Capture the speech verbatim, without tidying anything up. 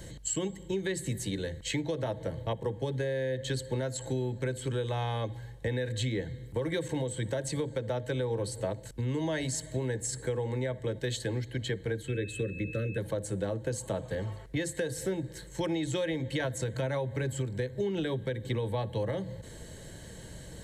sunt investițiile. Și încă o dată, apropo de ce spuneați cu prețurile la energie. Vă rog eu frumos, uitați-vă pe datele Eurostat. Nu mai spuneți că România plătește nu știu ce prețuri exorbitante față de alte state. Este, sunt furnizori în piață care au prețuri de un leu per kilowatt oră.